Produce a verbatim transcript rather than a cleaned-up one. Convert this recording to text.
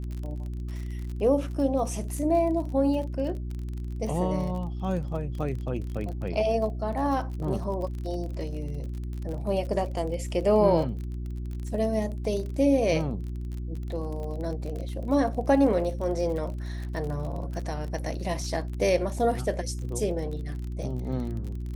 洋服の説明の翻訳であすね。あ、はいはいはいはいはいはい。英語から日うん。本語にというあの翻訳だったんですけど、うん。それをやっていて、うん。うんと、なんて言うんでしょう。まあ、他にも日本人の、あの方々いらっしゃって、まあ、そのなる人たちとほど。チームになって、うんうん。